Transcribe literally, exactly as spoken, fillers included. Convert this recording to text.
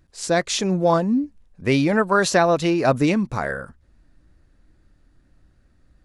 Section one. The Universality of the Empire.